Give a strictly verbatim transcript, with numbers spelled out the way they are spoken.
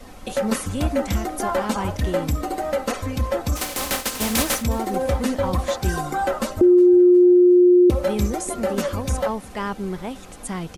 Ich muss jeden Tag zur Arbeit gehen. Er muss morgen früh aufstehen. Wir müssen die Hausaufgaben rechtzeitig